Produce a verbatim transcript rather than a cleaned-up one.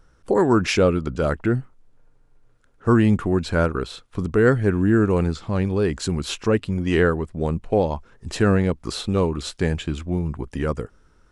"Forward!" shouted the doctor, hurrying towards Hatteras, for the bear had reared on his hind legs and was striking the air with one paw and tearing up the snow to stanch his wound with the other.